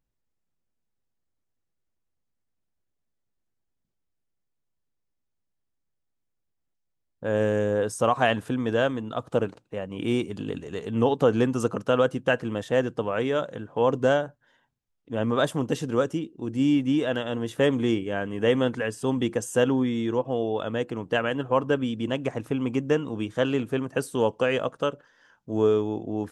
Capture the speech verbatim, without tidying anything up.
آه، الصراحة يعني الفيلم ده من أكتر ال- يعني إيه ال- ال- ال- النقطة اللي أنت ذكرتها دلوقتي بتاعت المشاهد الطبيعية، الحوار ده يعني ما بقاش منتشر دلوقتي. ودي دي أنا أنا مش فاهم ليه، يعني دايما تحسهم بيكسلوا يروحوا أماكن وبتاع، مع إن الحوار ده بي- بينجح الفيلم جدا وبيخلي الفيلم تحسه واقعي أكتر. و... و...